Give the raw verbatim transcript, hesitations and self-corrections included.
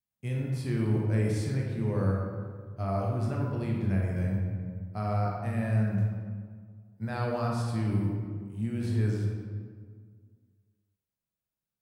into a sinecure uh, who has never believed in anything, uh, and now wants to use his